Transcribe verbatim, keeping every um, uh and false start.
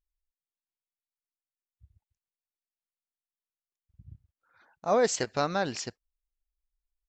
Ah ouais, c'est pas mal. C'est